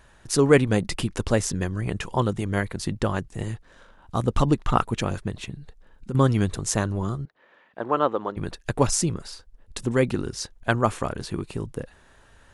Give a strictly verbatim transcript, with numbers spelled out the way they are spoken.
It's already made to keep the place in memory and to honour the Americans who died there are the public park which I have mentioned, the monument on San Juan, and one other monument at Guasimas, to the regulars and Rough Riders who were killed there.